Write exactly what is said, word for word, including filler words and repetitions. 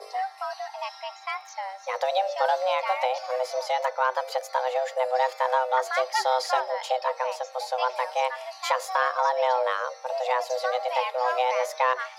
Já to vidím podobně jako ty a myslím si, že taková ta představa, že už nebude v této oblasti co se učit a kam se posouvat, tak je častá, ale mylná, protože já si myslím, že ty technologie dneska